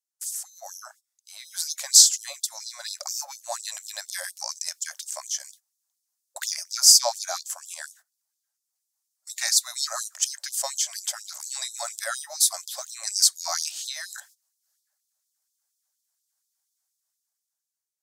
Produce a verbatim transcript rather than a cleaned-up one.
four. Use the constraint to eliminate all but one independent variable of the objective function. Okay, let's solve it out from here. Okay, so we want our objective function in terms of only one variable, so I'm plugging in this y here.